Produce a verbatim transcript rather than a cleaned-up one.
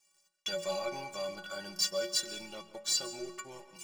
Der Wagen war mit einem Zweizylinder-Boxermotor und